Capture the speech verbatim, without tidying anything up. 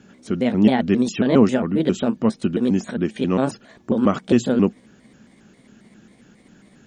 Ce dernier a démissionné aujourd'hui de son poste de ministre des Finances pour marquer son opposition.